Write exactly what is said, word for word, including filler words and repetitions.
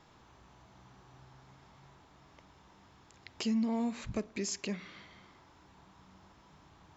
кино в подписке